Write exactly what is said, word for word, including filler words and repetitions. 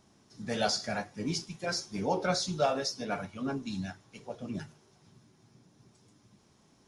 de las características de otras ciudades de la región andina ecuatoriana.